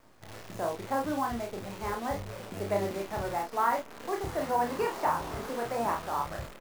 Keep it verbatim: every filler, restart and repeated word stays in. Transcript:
So because we want to make it to Hamlet, the Benedict Cumberbatch Live, we're just going to go in the gift shop and see what they have to offer.